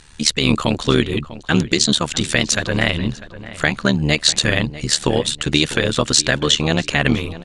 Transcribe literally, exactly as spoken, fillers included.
being concluded and the business of defence at an end, Franklin next turned his thoughts to the affairs of establishing an academy